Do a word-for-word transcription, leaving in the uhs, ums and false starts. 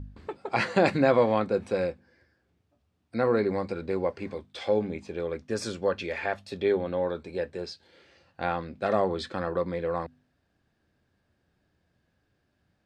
I never wanted to, I never really wanted to do what people told me to do. Like, this is what you have to do in order to get this. Um, that always kind of rubbed me the wrong